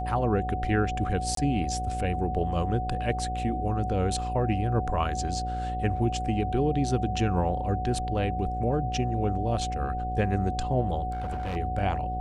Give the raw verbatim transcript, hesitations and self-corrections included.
Alaric appears to have seized the favorable moment to execute one of those hardy enterprises in which the abilities of a general are displayed with more genuine luster than in the tumult of a day of battle.